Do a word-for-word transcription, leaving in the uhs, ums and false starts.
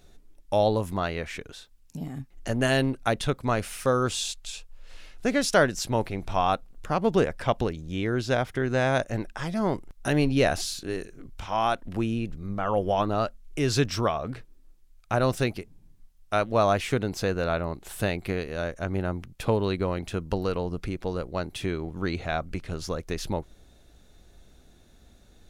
all of my issues. Yeah. And then I took my first, I think I started smoking pot probably a couple of years after that. And I don't, I mean, yes, pot, weed, marijuana is a drug. I don't think, uh, well, I shouldn't say that I don't think. I, I mean, I'm totally going to belittle the people that went to rehab because, like, they smoked